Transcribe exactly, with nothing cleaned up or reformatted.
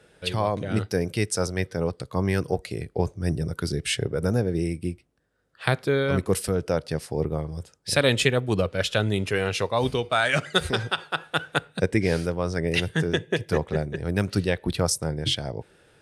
Ha mit tudom, kétszáz méter ott a kamion, oké, okay, ott menjen a középsőbe, de ne végig. Hát, amikor föltartja a forgalmat. Szerencsére Budapesten nincs olyan sok autópálya. Hát igen, de valószínűleg én ettől ki tudok lenni, hogy nem tudják úgy használni a sávok.